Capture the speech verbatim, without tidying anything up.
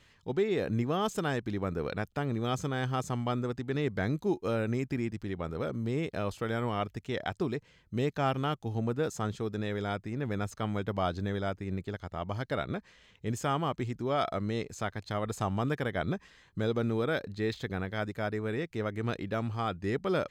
ඔබේ නිවාස ණය පිළිබඳව නැත්නම් නිවාස ණය හා සම්බන්ධව තිබෙන බැංකු නීති රීති පිළිබඳව මේ ඕස්ට්‍රේලියානු ආර්ථිකය ඇතුලේ මේ කාරණා කොහොමද සංශෝධනය වෙලා තියෙන්නේ වෙනස්කම් වලට භාජනය වෙලා තියෙන්නේ කියලා කතා බහ කරන්න. ඒ නිසාම අපි හිතුවා මේ සාකච්ඡාවට සම්බන්ධ කරගන්න මෙල්බන් නුවර ජ්‍යෙෂ්ඨ ගණකාධිකාරීවරයෙක් ඒ වගේම ඉඩම් හා දේපල